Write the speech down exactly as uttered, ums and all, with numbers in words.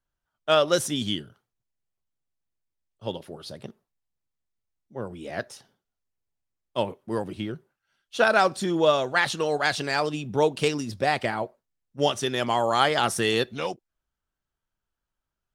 Uh, let's see here. Hold on for a second. Where are we at? Oh, we're over here. Shout out to uh, Rational Rationality. Broke Kaylee's back out. Wants an M R I. I said, nope.